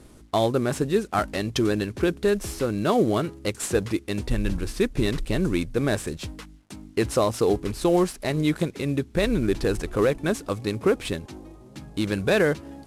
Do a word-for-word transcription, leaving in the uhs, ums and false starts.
All the messages are end-to-end encrypted, so no one except the intended recipient can read the message. It's also open source and you can independently test the correctness of the encryption. Even better,